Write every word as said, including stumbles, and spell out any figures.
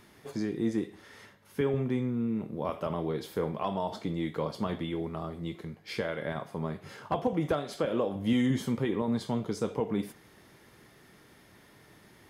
Is it, is it filmed in, well, I don't know where it's filmed. I'm asking you guys, maybe you'll know and you can shout it out for me. I probably don't expect a lot of views from people on this one because they're probably